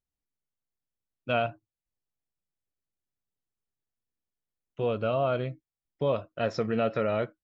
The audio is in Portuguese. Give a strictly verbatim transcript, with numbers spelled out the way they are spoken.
Dá. Pô, da hora, hein? Pô, é sobrenatural.